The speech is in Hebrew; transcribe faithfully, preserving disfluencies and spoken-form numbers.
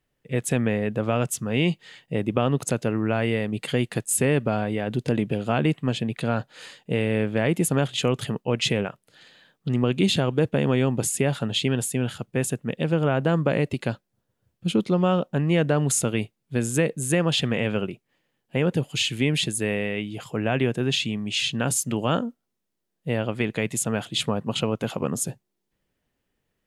עצם דבר עצמאי, דיברנו קצת על אולי מקרי קצה ביהדות הליברלית, מה שנקרא, והייתי שמח לשאול אתכם עוד שאלה. אני מרגיש שהרבה פעמים היום בשיח אנשים מנסים לחפש את מעבר לאדם באתיקה. פשוט לומר, אני אדם מוסרי, וזה זה מה שמעבר לי. האם אתם חושבים שזה יכולה להיות איזושהי משנה סדורה? הרב וילק, הייתי שמח לשמוע את מחשבותיך בנושא.